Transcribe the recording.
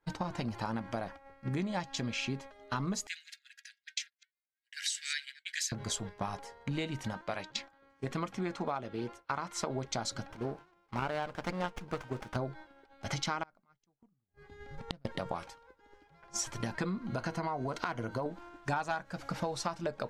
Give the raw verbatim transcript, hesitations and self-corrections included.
ተዋተኝታ ነበር ግን ያቺ ምሽት አምስት የሞት መልእክተኞች ደርሷ የሚገሰግሱባት ሌሊት ነበረች የትምህርት ቤቱ ባለቤት አራት ሰዎች አስከትሎ ማርያን ከተኛችበት ጎትተው በተቻለ አቅማቸው ሁሉ ደበደቧት ስትደክም በከተማው ወጣ አድርገው ጋዛር ከፍከፈው ሳት ለቀቁ